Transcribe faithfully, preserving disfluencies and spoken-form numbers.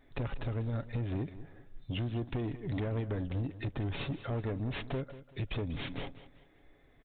Terterien aisé, Giuseppe Garibaldi était aussi organiste et pianiste.